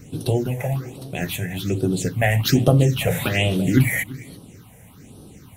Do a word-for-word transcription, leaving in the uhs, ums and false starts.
You told that guy? Man sure just looked at him and said, man, chupa me el champán, dude.